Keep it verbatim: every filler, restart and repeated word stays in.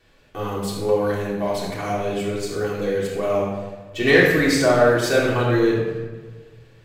Um, some lower end, Boston College was around there as well. Generic three star, seven hundred